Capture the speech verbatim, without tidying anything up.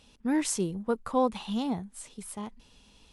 "Mercy, what cold hands," he said.